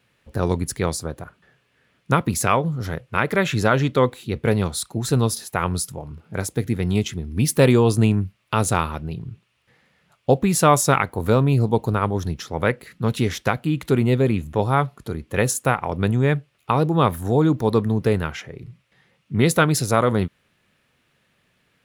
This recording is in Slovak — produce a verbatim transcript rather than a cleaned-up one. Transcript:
teologického sveta. Napísal, že najkrajší zážitok je pre neho skúsenosť s tajomstvom, respektíve niečím mysterióznym a záhadným. Opísal sa ako veľmi hlboko nábožný človek, no tiež taký, ktorý neverí v Boha, ktorý trestá a odmenuje, alebo má vôľu podobnú tej našej. Miestami sa zároveň